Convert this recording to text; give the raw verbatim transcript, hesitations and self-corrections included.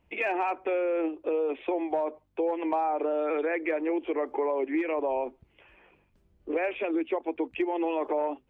Igen, hát ö, ö, szombaton már ö, reggel nyolc órakor, ahogy virrad a versenyző csapatok kivonulnak a